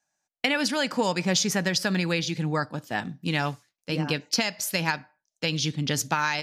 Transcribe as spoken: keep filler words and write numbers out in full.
And it was really cool because she said there's so many ways you can work with them. You know, they can yeah. give tips. They have things you can just buy.